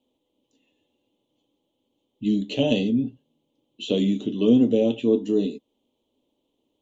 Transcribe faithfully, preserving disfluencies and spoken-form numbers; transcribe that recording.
You came so you could learn about your dream.